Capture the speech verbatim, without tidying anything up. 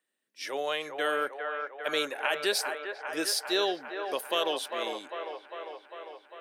Joinder. I mean, I just, this still befuddles me.